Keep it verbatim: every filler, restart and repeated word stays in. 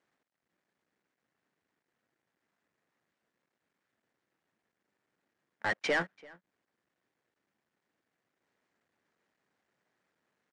अच्छा